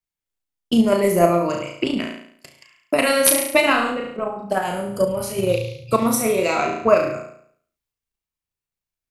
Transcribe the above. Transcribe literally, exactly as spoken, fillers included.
y no les daba buena espina. Pero desesperados le preguntaron cómo se, cómo se llegaba al pueblo.